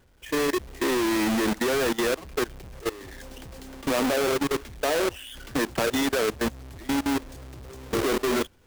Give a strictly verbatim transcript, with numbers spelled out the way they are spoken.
Sí, eh, y el día de ayer, pues, eh, no han dado los resultados, está ahí la defensa.